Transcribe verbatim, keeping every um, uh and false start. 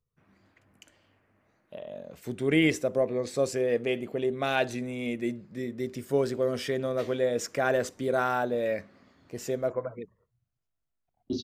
eh, futurista proprio, non so se vedi quelle immagini dei, dei- dei tifosi quando scendono da quelle scale a spirale, che sembra come che